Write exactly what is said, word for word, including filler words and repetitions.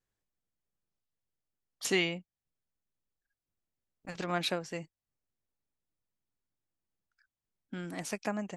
Sí, el Truman Show, sí. Mm, exactamente.